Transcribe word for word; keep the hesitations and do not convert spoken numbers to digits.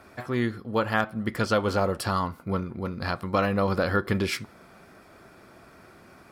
exactly what happened because I was out of town when, when it happened, but I know that her condition